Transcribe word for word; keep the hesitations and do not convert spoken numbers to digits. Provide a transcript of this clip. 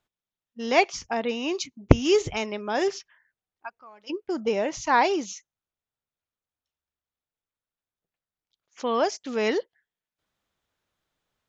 Let's arrange these animals according to their size. First, we'll